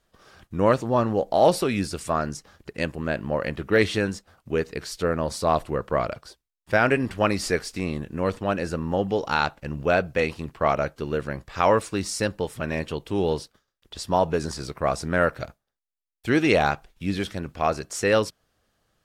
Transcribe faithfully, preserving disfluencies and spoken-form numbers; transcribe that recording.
North One will also use the funds to implement more integrations with external software products. Founded in twenty sixteen, North One is a mobile app and web banking product delivering powerfully simple financial tools to small businesses across America. Through the app, users can deposit sales